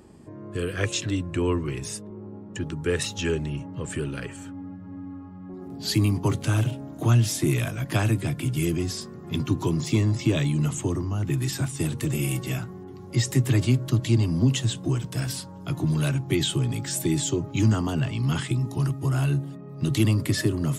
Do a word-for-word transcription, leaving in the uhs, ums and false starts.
They're actually doorways to the best journey of your life. Sin importar cuál sea la carga que lleves, en tu conciencia hay una forma de deshacerte de ella. Este trayecto tiene muchas puertas. Acumular peso en exceso y una mala imagen corporal no tienen que ser una